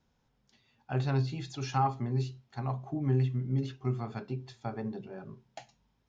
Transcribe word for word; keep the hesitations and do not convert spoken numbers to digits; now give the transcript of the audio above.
Alternativ zu Schafmilch kann auch Kuhmilch mit Milchpulver verdickt verwendet werden.